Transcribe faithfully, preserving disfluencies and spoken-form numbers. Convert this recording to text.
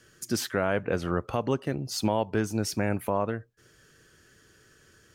Described as a Republican small businessman father.